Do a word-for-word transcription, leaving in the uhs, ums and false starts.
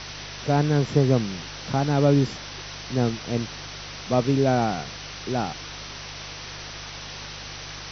Carnacism, Carnavalism, and Bavila.